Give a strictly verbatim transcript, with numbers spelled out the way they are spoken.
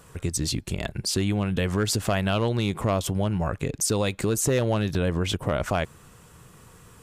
markets as you can. So you want to diversify not only across one market. So like, let's say I wanted to diversify